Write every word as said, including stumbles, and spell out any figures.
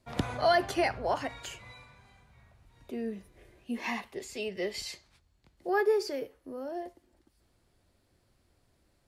Oh, I can't watch. Dude, you have to see this. What is it? What?